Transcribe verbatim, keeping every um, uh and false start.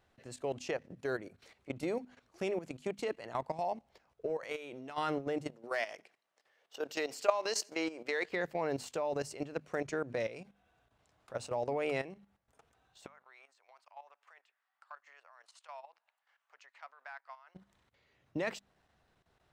this gold chip dirty. If you do, clean it with a Q-tip and alcohol or a non-linted rag. So to install this, be very careful and install this into the printer bay. Press it all the way in so it reads. And once all the print cartridges are installed, put your cover back on. Next,